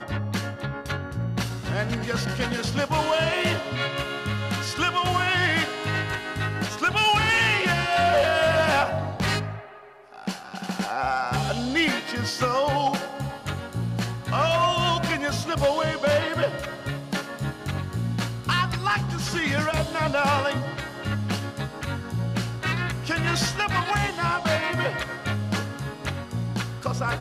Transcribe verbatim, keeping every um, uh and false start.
And just can you slip away, slip away, slip away, yeah. I need you so. Oh, can you slip away, baby? I'd like to see you right now, darling. Can you slip away now, baby? 'Cause I